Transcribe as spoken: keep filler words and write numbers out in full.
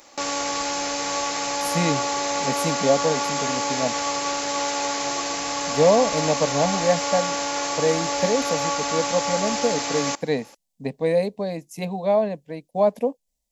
Sí, el cinco, ya por el cinco en el final. Yo en lo personal jugué hasta el Prey tres, así que tuve propiamente el Prey tres. Después de ahí, pues sí he jugado en el Prey cuatro,